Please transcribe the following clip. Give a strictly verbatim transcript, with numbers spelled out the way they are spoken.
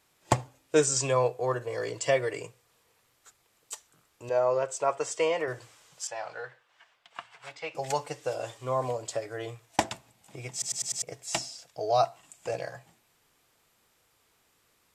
This is no ordinary integrity. No, that's not the standard sounder. If we take a look at the normal integrity, you can see it's a lot thinner.